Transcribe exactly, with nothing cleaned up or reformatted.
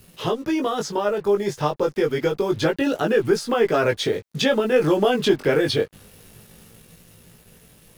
હમ્પીમાં સ્મારકોની સ્થાપત્ય વિગતો જટિલ અને વિસ્મયકારક છે, જે મને રોમાંચિત કરે છે.